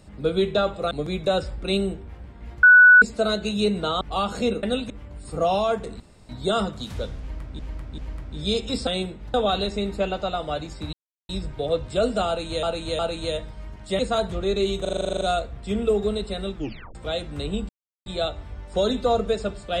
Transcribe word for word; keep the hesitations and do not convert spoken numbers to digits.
मवीडा मवीडा spring, इस तरह के ये नाम आखिर चैनल के फ्रॉड या हकीकत, ये इस हवाले से इंशाअल्लाह ताला हमारी सीरीज बहुत जल्द आ रही है आ रही है आ रही है चैनल के साथ जुड़े रहिएगा। जिन लोगों ने चैनल को सब्सक्राइब नहीं किया फौरी तौर पे सब्सक्राइब